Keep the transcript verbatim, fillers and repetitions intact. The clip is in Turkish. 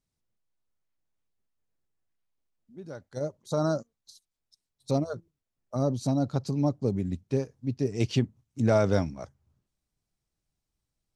Bir dakika sana sana abi sana katılmakla birlikte bir de ekim ilavem var.